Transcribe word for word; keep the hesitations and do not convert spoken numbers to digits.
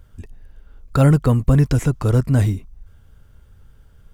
कारण कंपनी तसं करत नाही.